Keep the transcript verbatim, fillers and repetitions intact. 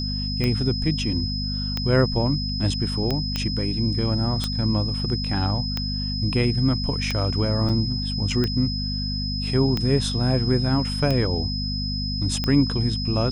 gave her the pigeon, whereupon, as before, she bade him go and ask her mother for the cow, and gave him a potsherd whereon was written, "Kill this lad without fail, and sprinkle his blood